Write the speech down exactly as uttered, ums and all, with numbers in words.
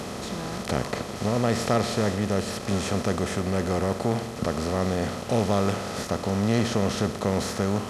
Tak, no najstarszy jak widać z pięćdziesiątego siódmego roku, tak zwany owal z taką mniejszą szybką z tyłu.